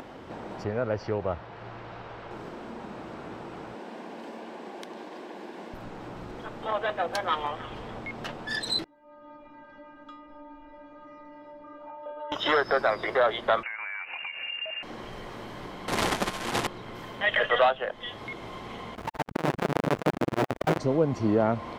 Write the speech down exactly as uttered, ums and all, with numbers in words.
现在来修吧。那我在等在哪啊？一七二车长停掉一三。九八线。出问题啊！